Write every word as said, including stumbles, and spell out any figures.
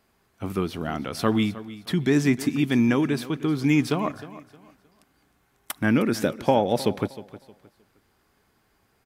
of those around us? Are we too busy to even notice what those needs are? Now notice that Paul also puts